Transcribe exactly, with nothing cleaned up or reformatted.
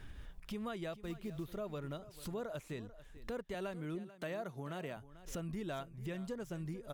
किंवा यापैकी दुसरा वर्ण स्वर असेल तर त्याला मिळून तयार होणाऱ्या संधीला व्यंजन संधी